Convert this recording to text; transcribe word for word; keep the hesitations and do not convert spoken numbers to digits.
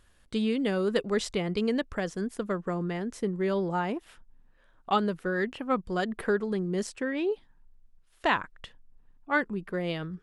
Do you know that we're standing in the presence of a romance in real life? On the verge of a blood-curdling mystery? Fact. Aren't we, Graham?